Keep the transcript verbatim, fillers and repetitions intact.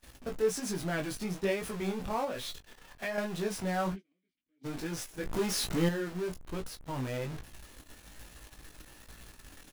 but this is His Majesty's day for being polished, and just now it is thickly smeared with Cook's pomade.